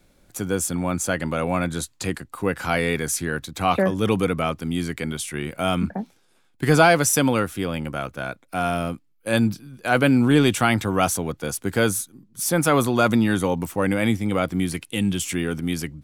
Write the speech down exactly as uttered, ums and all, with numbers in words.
to this in one second, but I want to just take a quick hiatus here to talk sure. a little bit about the music industry. Um, okay. Because I have a similar feeling about that. Uh, and I've been really trying to wrestle with this because since I was eleven years old, before I knew anything about the music industry or the music